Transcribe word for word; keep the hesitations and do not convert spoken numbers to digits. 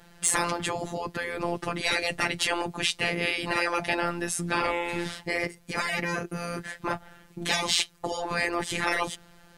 さの情報というのを取り上げたり注目していないわけなんですが、えー、いわゆる、ま、原執行部への批判